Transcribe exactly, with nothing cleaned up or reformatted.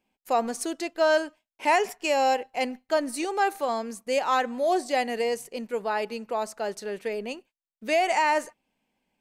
pharmaceutical, healthcare, and consumer firms, they are most generous in providing cross-cultural training, whereas